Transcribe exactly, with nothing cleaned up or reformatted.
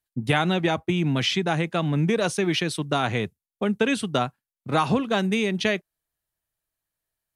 ज्ञानव्यापी, मस्जिद आहे का मंदिर असे विषय सुद्धा आहेत. पण तरी सुद्धा राहुल गांधी यांच्या